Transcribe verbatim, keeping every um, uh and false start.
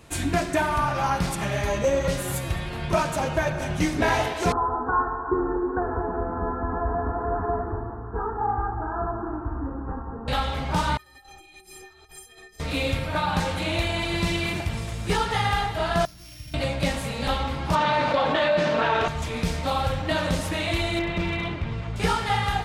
Not down on tennis, but I bet that you met your